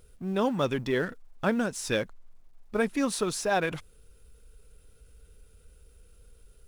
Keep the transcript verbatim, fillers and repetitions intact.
No, Mother dear, I'm not sick, but I feel so sad at